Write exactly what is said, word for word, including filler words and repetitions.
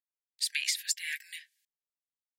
Smagsforstærkende.